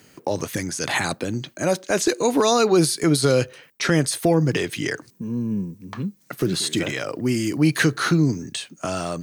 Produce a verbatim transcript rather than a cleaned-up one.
all the things that happened. And that's it. Overall, it was it was a transformative year mm-hmm. for the studio. We we cocooned um,